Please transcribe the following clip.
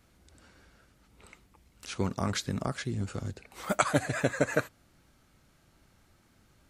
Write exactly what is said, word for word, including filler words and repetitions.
Het is gewoon angst in actie in feite.